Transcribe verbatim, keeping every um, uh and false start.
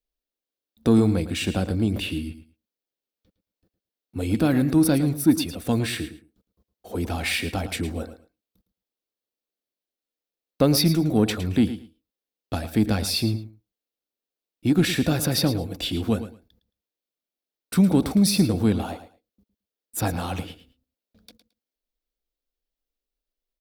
都有每个时代的命题，每一代人都在用自己的方式回答时代之问。当新中国成立，百废待兴，一个时代在向我们提问：中国通信的未来在哪里？